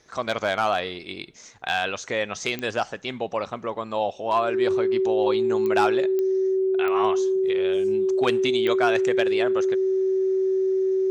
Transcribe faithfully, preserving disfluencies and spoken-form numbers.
esconderte de nada. Y, y uh, los que nos siguen desde hace tiempo, por ejemplo, cuando jugaba el viejo equipo Innombrable, uh, vamos, eh, Quentin y yo cada vez que perdían, pues que